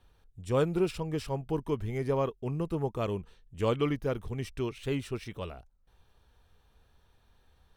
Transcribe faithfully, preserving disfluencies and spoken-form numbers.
জয়েন্দ্রর সঙ্গে সম্পর্ক ভেঙে যাওয়ার অন্যতম কারণ জয়ললিতার ঘনিষ্ঠ সেই শশীকলা